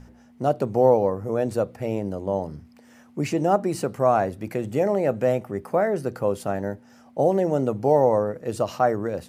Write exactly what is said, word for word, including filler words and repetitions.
not the borrower who ends up paying the loan. We should not be surprised because generally a bank requires the cosigner only when the borrower is a high risk.